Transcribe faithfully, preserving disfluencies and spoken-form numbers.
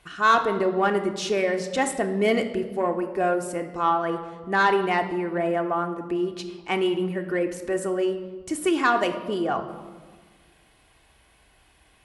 "Hop into one of the chairs just a minute before we go," said Polly, nodding at the array along the beach and eating her grapes busily, "to see how they feel."